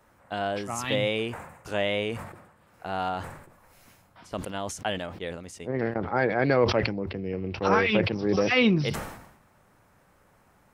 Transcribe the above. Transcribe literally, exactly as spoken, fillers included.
Uh, zwei, drei, uh, something else. I don't know. Here, let me see. Hang on. I, I know if I can look in the inventory, if I can read it. it